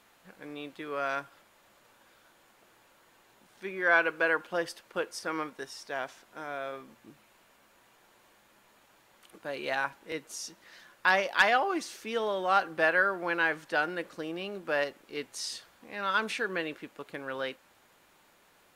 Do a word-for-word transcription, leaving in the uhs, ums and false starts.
I need to uh, figure out a better place to put some of this stuff. Uh, but yeah, it's I I always feel a lot better when I've done the cleaning, but it's, you know, I'm sure many people can relate.